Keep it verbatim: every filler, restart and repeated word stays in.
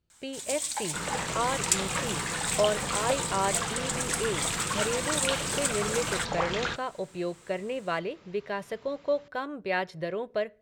P F C, R E सी और I R E D A घरेलू रूप से निर्मित उपकरणों का उपयोग करने वाले विकासकों को कम ब्याज दरों पर